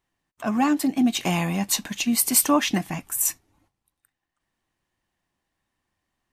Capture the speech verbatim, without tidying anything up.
around an image area to produce distortion effects.